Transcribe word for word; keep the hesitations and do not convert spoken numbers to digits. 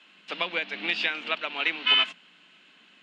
sababu ya technicians, labda mwalimu kuna